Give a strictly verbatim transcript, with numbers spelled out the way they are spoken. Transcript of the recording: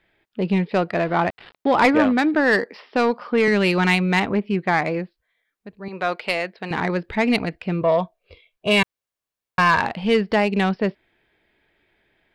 Like, you can feel good about it. Well, I yeah. remember so clearly when I met with you guys with Rainbow Kids when I was pregnant with Kimball, and uh, his diagnosis